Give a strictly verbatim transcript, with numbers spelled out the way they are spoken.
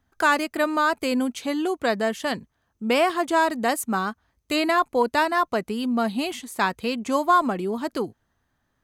કાર્યક્રમમાં તેનું છેલ્લું પ્રદર્શન બે હજાર દસમાં તેના પોતાના પતિ મહેશ સાથે જોવા મળ્યું હતું.